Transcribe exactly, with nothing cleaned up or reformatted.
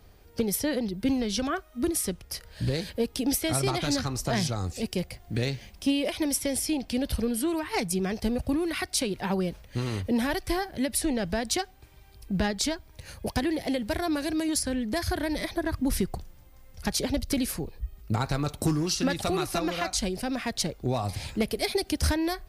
بين السبت بين الجمعه وبين السبت. كي مستانسين احنا خمسطاش جانفي هكاك كي احنا مستانسين كي ندخلوا نزوروا عادي معناتها ما يقولوا لنا حتى شيء الاعوان. نهارتها لبسونا باجه باجه وقالوا لنا الا البرة ما غير ما يوصل للداخل رانا احنا نراقبوا فيكم خاطش احنا بالتليفون معناتها ما تقولوش اللي فما ثوره فما حد شيء فما حد شيء واضح. لكن احنا كي دخلنا